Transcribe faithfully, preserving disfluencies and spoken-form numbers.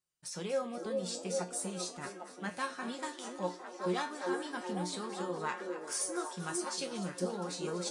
それを元にして作成した。また歯磨き粉、クラブ歯磨きの商標は、楠木正成の像を使用した。